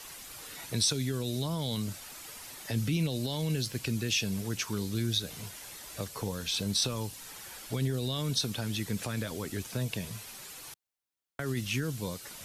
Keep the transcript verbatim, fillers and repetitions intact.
And so you're alone, and being alone is the condition which we're losing, of course. And so when you're alone, sometimes you can find out what you're thinking. I read your book,